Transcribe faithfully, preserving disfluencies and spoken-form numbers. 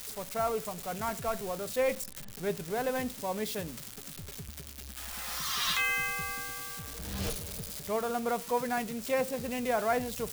for travel from Karnataka to other states with relevant permission. Total number of COVID nineteen cases in India rises to